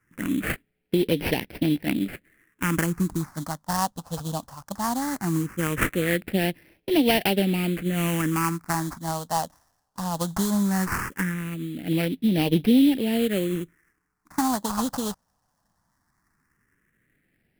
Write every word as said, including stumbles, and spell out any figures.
things, the exact same things. Um, but I think we forget that because we don't talk about it, and we feel scared to, you know, let other moms know and mom friends know that uh, we're doing this, um, and we're, you know, are we doing it right, or we kind of like, well,